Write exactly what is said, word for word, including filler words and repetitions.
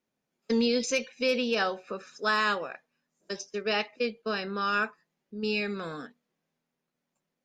The music video for "Flower" was directed by Mark Miremont.